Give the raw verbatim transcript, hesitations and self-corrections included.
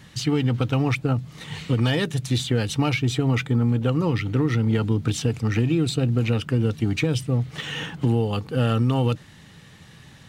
Сегодня, потому что вот на этот фестиваль с Машей Семушкиной мы давно уже дружим. Я был председателем жюри «Усадьба джаз», когда ты участвовал. Вот. Но вот